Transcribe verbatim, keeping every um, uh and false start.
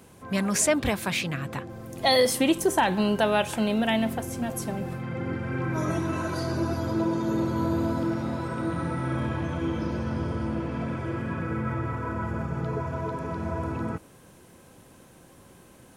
Mi hanno sempre affascinata. Äh, schwierig zu sagen, da war schon immer eine Faszination.